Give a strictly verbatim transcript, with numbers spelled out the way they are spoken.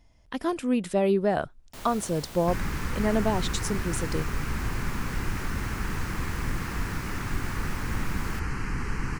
"I can't read very well," answered Bob in unabashed simplicity.